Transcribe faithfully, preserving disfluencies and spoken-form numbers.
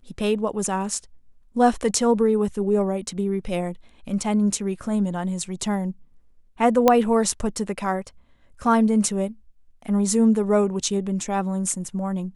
He paid what was asked, left the tilbury with the wheelwright to be repaired, intending to reclaim it on his return, had the white horse put to the cart, climbed into it, and resumed the road which he had been traveling since morning.